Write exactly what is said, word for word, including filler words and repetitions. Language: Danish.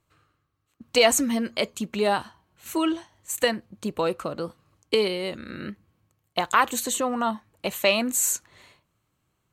det er simpelthen, at de bliver fuldstændig boykottet øh, af radiostationer, af fans.